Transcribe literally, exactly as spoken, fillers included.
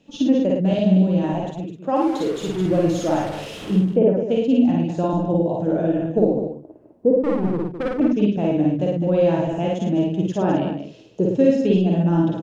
that May Moya had to be prompted to do what is right, instead of setting an example of her own accord. This is the second repayment that Moya has had to make to Tshwane, the first being an amount of